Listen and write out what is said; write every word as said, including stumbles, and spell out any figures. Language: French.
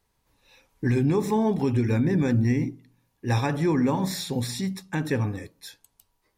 Le novembre de la même année, la radio lance son site internet.